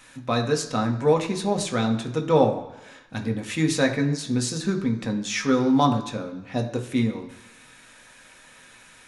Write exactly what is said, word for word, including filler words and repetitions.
by this time brought his horse round to the door, and in a few seconds Missus Hoopington's shrill monotone had the field.